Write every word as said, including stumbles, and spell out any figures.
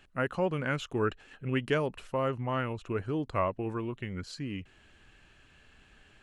I called an escort, and we galloped five miles to a hilltop overlooking the sea.